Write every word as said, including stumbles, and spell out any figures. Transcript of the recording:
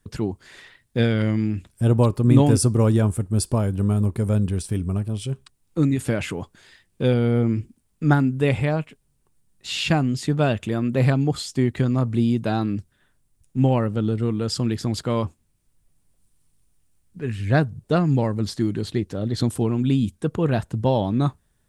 att tro. Um, är det bara att de inte någon... är så bra jämfört med Spider-Man och Avengers-filmerna kanske? Ungefär så. Um, men det här känns ju verkligen, det här måste ju kunna bli den Marvel-rulle som liksom ska rädda Marvel Studios lite, liksom få dem lite på rätt bana.